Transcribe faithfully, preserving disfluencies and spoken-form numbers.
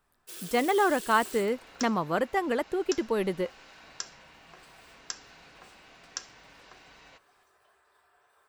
ஜன்னலோர காத்து நம்ம வருத்தங்கள தூக்கிட்டு போயிடுது.